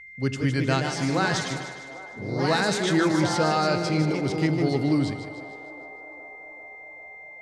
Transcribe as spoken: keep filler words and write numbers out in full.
which we did not see last year. Last year we saw a team that was capable of losing.